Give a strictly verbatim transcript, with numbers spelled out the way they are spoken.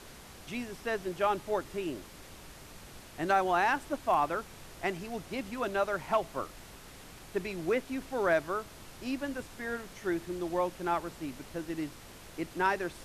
Jesus says in John fourteen, "And I will ask the Father, and he will give you another helper to be with you forever, even the Spirit of truth, whom the world cannot receive, because it is it neither